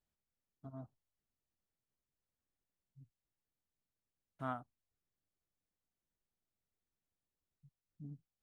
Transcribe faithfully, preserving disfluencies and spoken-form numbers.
हाँ हाँ। हम्म,